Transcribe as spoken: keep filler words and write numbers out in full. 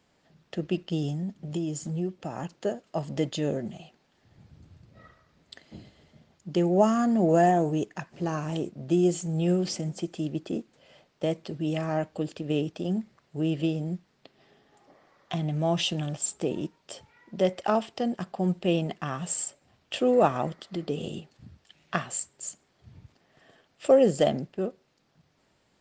to begin this new part of the journey. The one where we apply this new sensitivity that we are cultivating within an emotional state that often accompany us throughout the day. Asks. For example,